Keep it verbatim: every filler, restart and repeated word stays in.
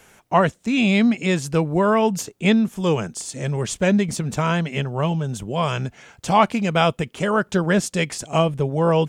Our theme is the world's influence, and we're spending some time in Romans one talking about the characteristics of the world